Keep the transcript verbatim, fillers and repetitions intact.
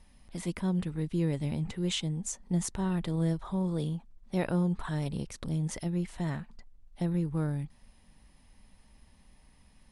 as they come to revere their intuitions and aspire to live wholly. Their own piety explains every fact, every word.